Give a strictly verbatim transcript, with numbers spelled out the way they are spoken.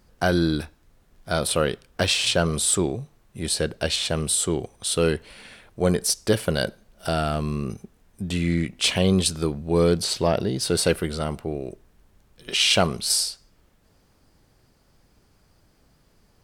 al, uh, sorry, ash-shamsu, you said ash-shamsu. So when it's definite, um, do you change the word slightly? So say, for example, shams.